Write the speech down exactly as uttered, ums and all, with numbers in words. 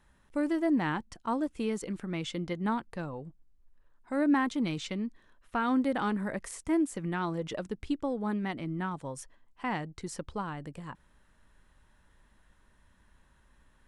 Further than that, Alethea's information did not go. Her imagination, founded on her extensive knowledge of the people one met in novels, had to supply the gap.